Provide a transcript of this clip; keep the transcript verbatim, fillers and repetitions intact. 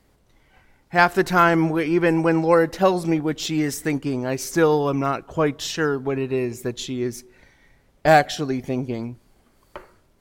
Half the time, even when Laura tells me what she is thinking, I still am not quite sure what it is that she is actually thinking.